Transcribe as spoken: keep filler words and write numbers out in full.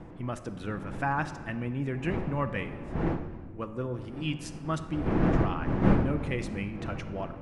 He must observe a fast and may neither drink nor bathe. What little he eats must be dry, in no case may he touch water.